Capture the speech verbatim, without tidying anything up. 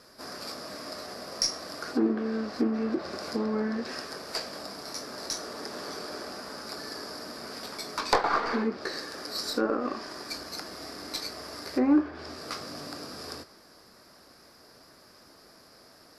Undo, undo, forward. Like so. Okay.